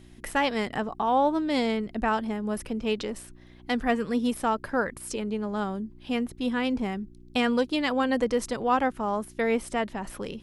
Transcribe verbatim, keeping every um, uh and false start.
Excitement of all the men about him was contagious, and presently he saw Kurt standing alone, hands behind him, and looking at one of the distant waterfalls very steadfastly.